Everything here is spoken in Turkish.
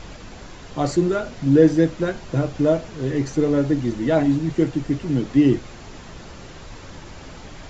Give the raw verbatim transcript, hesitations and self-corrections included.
Aslında lezzetler, tatlar, ekstralarda gizli. Yani İzmir köfte kötü mü? Değil.